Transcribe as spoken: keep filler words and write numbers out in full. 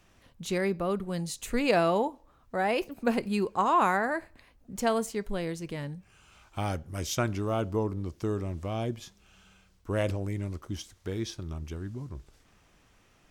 Jerry Bodwin's trio, right? But you are. Tell us your players again. Uh, my son Gerard Bowden the third on vibes, Brad Helene on acoustic bass, and I'm Jerry Bowden.